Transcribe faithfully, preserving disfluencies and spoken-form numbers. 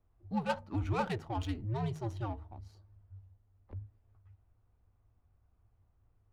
Ouverte aux joueurs étrangers non licenciés en France.